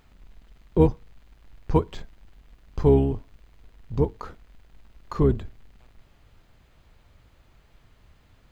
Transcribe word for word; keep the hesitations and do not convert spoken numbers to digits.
u, put, pull, book, could.